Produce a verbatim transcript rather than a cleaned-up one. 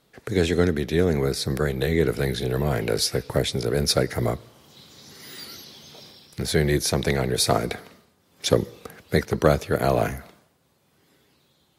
Because you're going to be dealing with some very negative things in your mind as the questions of insight come up. And so you need something on your side. So make the breath your ally.